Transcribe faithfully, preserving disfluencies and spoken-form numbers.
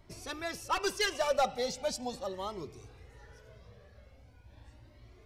इस समय सबसे ज्यादा पेशकश मुसलमान होते हैं।